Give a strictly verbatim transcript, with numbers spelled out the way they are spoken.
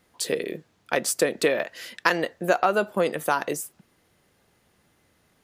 to. I just don't do it. And the other point of that is